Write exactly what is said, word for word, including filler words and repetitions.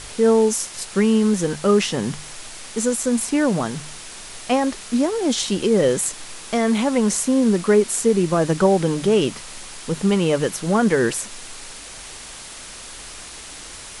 hills, streams, and ocean, is a sincere one. And young as she is, and having seen the great city by the Golden Gate, with many of its wonders,